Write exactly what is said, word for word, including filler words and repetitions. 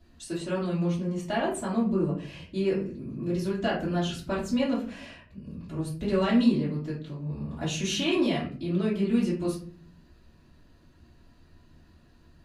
что все равно можно не стараться, оно было. И результаты наших спортсменов просто переломили вот это ощущение, и многие люди после